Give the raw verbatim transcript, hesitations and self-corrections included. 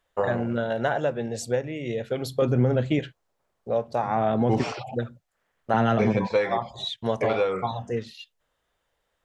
كان نقلة بالنسبة لي فيلم سبايدر مان الأخير، اللي هو بتاع مالتي اوف. فيرس ده. لا لا لا، ده ما كان فاجر، توقعتش ما جامد أوي. توقعتش.